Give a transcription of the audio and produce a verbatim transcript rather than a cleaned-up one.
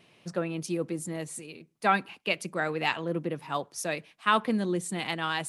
going into your business don't get to grow without a little bit of help. So how can the listener and I